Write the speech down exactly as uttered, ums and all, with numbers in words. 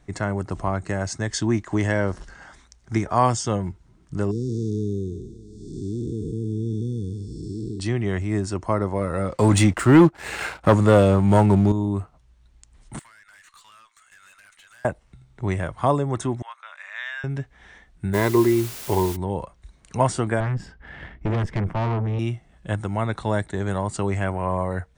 Time with the podcast. Next week we have the awesome the Junior. He is a part of our uh, O G crew of the Mongamu Fire Knife Club, and then after that we have Holly Mutupwaka and Natalie Oloa. Also, guys, you guys can follow me at the Mana Collective, and also we have our